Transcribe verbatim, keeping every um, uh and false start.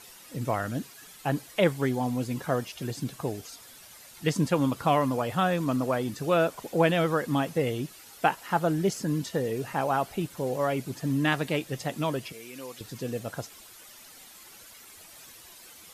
environment, and everyone was encouraged to listen to calls. Listen to them in the car on the way home, on the way into work, whenever it might be, but have a listen to how our people are able to navigate the technology in order to deliver customer